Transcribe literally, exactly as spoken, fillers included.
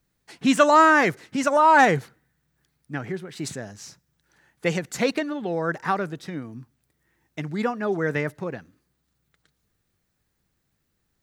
He's alive. He's alive. No, here's what she says. They have taken the Lord out of the tomb, and we don't know where they have put him.